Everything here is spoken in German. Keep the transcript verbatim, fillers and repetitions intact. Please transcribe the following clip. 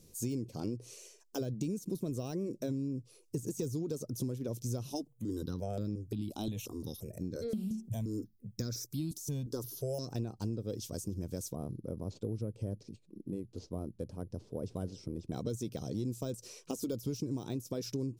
sehen kann. Allerdings muss man sagen, ähm, es ist ja so, dass zum Beispiel auf dieser Hauptbühne, da war dann Billie Eilish am Wochenende, mhm. ähm, da spielte davor eine andere, ich weiß nicht mehr, wer es war, war es Doja Cat? Ich, nee, das war der Tag davor, ich weiß es schon nicht mehr, aber ist egal. Jedenfalls hast du dazwischen immer ein, zwei Stunden